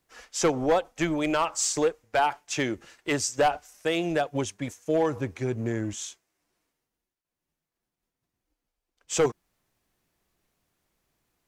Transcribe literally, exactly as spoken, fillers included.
So what do we not slip back to is that thing that was before the good news. So